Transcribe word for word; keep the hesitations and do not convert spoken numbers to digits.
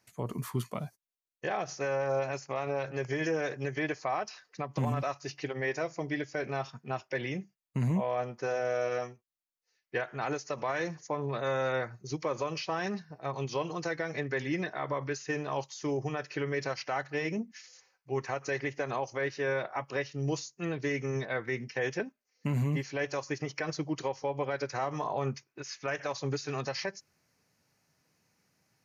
Sport und Fußball. Ja, es, äh, es war eine, eine wilde, eine wilde Fahrt, knapp dreihundertachtzig mhm. Kilometer von Bielefeld nach nach Berlin. Mhm. Und äh, wir hatten alles dabei, von äh, super Sonnenschein äh, und Sonnenuntergang in Berlin, aber bis hin auch zu hundert Kilometer Starkregen, wo tatsächlich dann auch welche abbrechen mussten wegen äh, wegen Kälte, mhm. die vielleicht auch sich nicht ganz so gut darauf vorbereitet haben und es vielleicht auch so ein bisschen unterschätzt.